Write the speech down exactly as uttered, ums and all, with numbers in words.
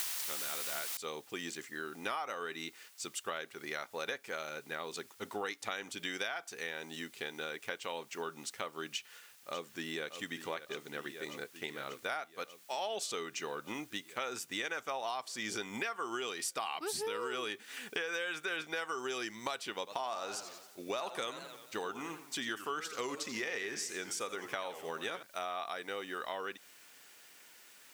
come out of that. So please, if you're not already subscribed to The Athletic, uh, now is a, a great time to do that, and you can uh, catch all of Jordan's coverage of the uh, Q B Collective and everything that came out of that. But also, Jordan, because the N F L offseason never really stops. There really, there's there's never really much of a pause. Welcome, Jordan, to your first O T As in Southern California. Uh, I know you're already